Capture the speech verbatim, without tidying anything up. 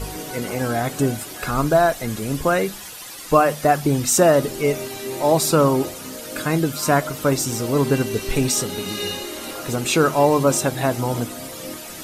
and interactive combat and gameplay. But that being said, it also kind of sacrifices a little bit of the pace of the game. Because I'm sure all of us have had moments